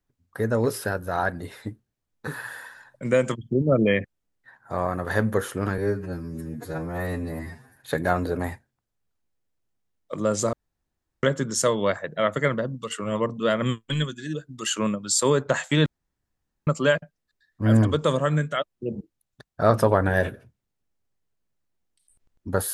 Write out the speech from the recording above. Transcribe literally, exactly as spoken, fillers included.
كده بص هتزعلني. ده انت برشلونة ولا ايه؟ اه انا بحب برشلونة جدا من زمان يعني. شجعه من زمان. والله يا صاحبي، فرحت لسبب واحد. انا على فكره انا بحب برشلونه برضو، يعني أنا مني مدريد بحب برشلونه، بس هو التحفيل اللي انا طلعت. عرفت، طب امم انت فرحان ان انت عارف. اه طبعا عارف. بس